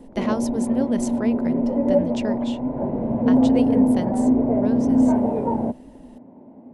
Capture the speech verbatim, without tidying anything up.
The house was no less fragrant than the church. After the incense, roses.